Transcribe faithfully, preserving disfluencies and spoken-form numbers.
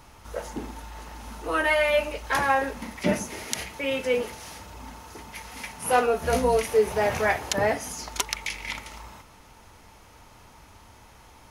Morning. Um, just feeding some of the horses their breakfast.